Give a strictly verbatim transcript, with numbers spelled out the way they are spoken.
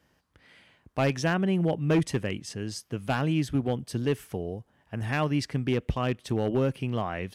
By examining what motivates us, the values we want to live for, and how these can be applied to our working lives,